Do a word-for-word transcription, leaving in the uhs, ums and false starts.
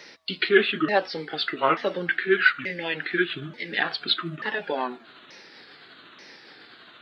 Die Kirche gehört zum Pastoralverbund Kirchspiel Neuenkirchen im Erzbistum Paderborn.